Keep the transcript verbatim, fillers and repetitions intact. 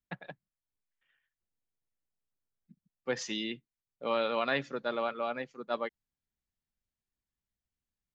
Pues sí, lo, lo van a disfrutar, lo van, lo van a disfrutar.